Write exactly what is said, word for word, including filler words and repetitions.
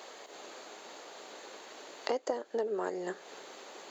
Это нормально